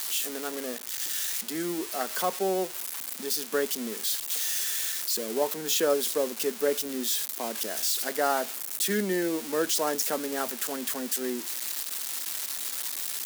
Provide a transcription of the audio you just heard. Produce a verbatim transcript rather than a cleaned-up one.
and then I'm going to do a couple. This is breaking news. So, welcome to the show. This is Brother Kid, Breaking News Podcast. I got two new merch lines coming out for twenty twenty-three.